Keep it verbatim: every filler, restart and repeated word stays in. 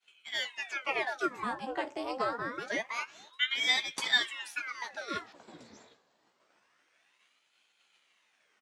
करते हैं काम